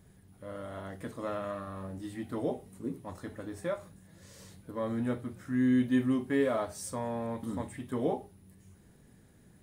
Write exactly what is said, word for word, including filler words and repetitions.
euh, quatre-vingt-dix-huit euros, oui. Entrée plat dessert. Nous avons un menu un peu plus développé à cent trente-huit mmh. euros.